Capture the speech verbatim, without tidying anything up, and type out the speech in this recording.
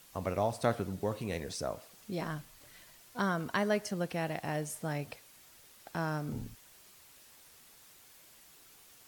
Um, but it all starts with working on yourself. Yeah. Um, I like to look at it as like, um,